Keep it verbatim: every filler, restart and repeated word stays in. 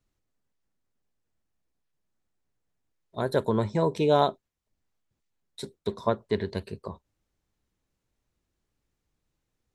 あ、じゃあこの表記がちょっと変わってるだけか。